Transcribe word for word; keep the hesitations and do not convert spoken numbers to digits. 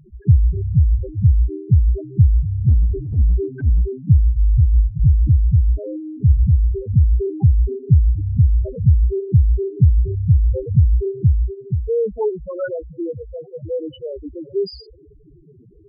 Because this